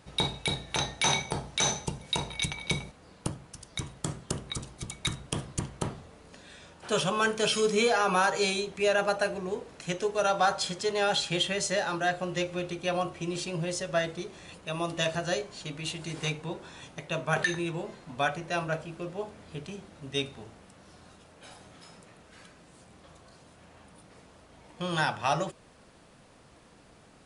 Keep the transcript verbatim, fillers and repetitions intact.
তো সম্মানিত সুধী, আমার এই পেয়ারা পাতাগুলো থেতু করা বা ছেঁচে নেওয়া শেষ হয়েছে। আমরা এখন দেখব এটি কেমন ফিনিশিং হয়েছে বা এটি কেমন দেখা যায় সেই বিষয়টি দেখব। একটা বাটি নিব, বাটিতে আমরা কি করব এটি দেখব। হুম না ভালো